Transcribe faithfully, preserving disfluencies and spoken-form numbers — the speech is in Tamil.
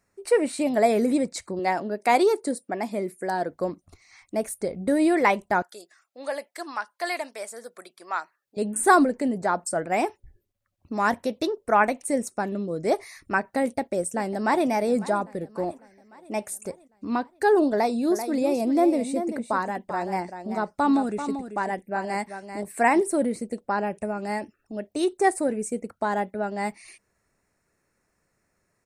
பிடிச்ச விஷயங்களை எழுதி வச்சுக்கோங்க. உங்கள் கரியர் சூஸ் பண்ண ஹெல்ப்ஃபுல்லாக இருக்கும். Next, two you like talking? உங்களுக்கு மக்களிடம் பேசுறது பிடிக்குமா? எக்ஸாம்பிளுக்கு இந்த ஜாப் சொல்கிறேன். மார்க்கெட்டிங், ப்ராடக்ட் சேல்ஸ் பண்ணும்போது மக்கள்கிட்ட பேசலாம். இந்த மாதிரி நிறைய ஜாப் இருக்கும். நெக்ஸ்ட், மக்கள் உங்களை யூஸ்ஃபுல்லியா எந்தெந்த விஷயத்துக்கு பாராட்டுறாங்க? உங்க அப்பா அம்மா ஒரு விஷயத்துக்கு பாராட்டுவாங்க, உங்க ஃப்ரெண்ட்ஸ் ஒரு விஷயத்துக்கு பாராட்டுவாங்க, உங்க டீச்சர்ஸ் ஒரு விஷயத்துக்கு பாராட்டுவாங்க.